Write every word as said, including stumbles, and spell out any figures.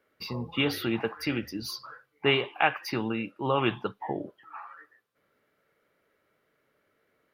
In Jesuit activities, they actively lobbied the Pope.